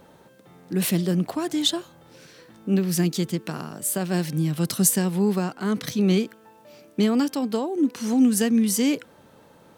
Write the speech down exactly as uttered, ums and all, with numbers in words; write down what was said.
Le Felden quoi déjà ? Ne vous inquiétez pas, ça va venir. Votre cerveau va imprimer. Mais en attendant, nous pouvons nous amuser